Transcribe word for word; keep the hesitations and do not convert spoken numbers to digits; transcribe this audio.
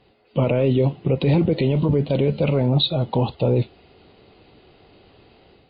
Para ello, protege al pequeño propietario de terrenos a costa de